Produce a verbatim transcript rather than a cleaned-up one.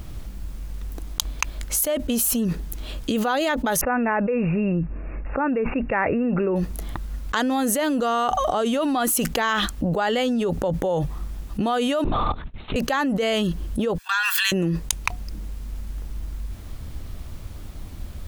C P C e varie akpasuanga bezi suan be sika inglo anu nzengo oyomo sika guale nyo popo mo yomo sika nde nyo kpamvlenu.